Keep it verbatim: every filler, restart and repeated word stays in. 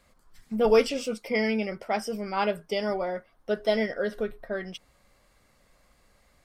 The waitress was carrying an impressive amount of dinnerware, but then an earthquake occurred and she